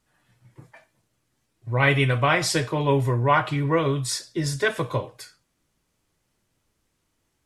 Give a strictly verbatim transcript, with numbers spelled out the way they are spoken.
Riding a bicycle over rocky roads is difficult.